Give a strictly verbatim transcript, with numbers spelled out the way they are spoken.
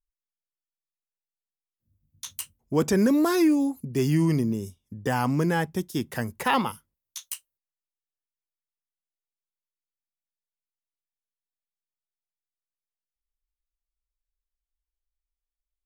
Watannin Mayu da Yuni ne damuna take kankama.